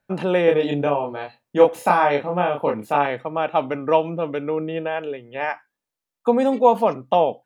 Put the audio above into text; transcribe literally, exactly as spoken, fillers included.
ทะเลในอินดอร์ไหมยกทรายเข้ามาขนทรายเข้ามาทำเป็นร่มทำเป็นนู่นนี่นั่นอะไรเงี้ยก็ไม่ต้องกลัวฝนตก